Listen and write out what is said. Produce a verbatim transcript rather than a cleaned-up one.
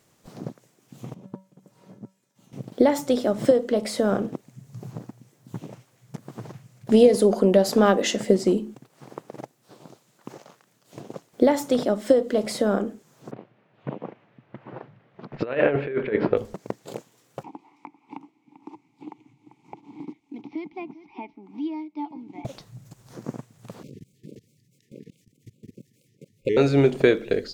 Lass dich auf Philplex hören. Wir suchen das Magische für Sie. Lass dich auf Philplex hören. Sei ein Philplexer. Mit Philplex helfen wir der Umwelt. Hören Sie mit Philplex.